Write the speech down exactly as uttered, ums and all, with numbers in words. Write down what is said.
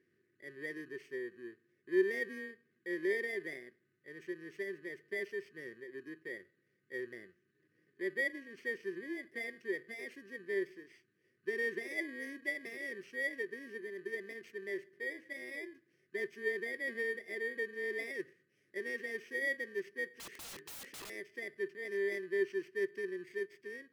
and ready to serve you. We love you, and Lord our God, and it's in your Son's most precious name that we do pray. Amen. Well, brothers and sisters, we have come to a passage of verses that as I read them, I am sure that these are going to be amongst the most profound that you have ever heard uttered in your life. And as I said in the scripture, Acts chapter twenty-one, verses fifteen and sixteen,